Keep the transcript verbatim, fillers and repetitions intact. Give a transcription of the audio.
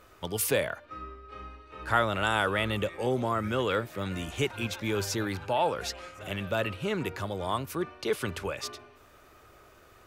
a little fair. Carlin and I ran into Omar Miller from the hit H B O series Ballers and invited him to come along for a different twist.